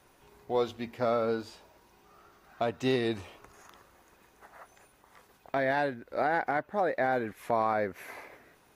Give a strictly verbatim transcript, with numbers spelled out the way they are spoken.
was because I did, I added, I, I probably added five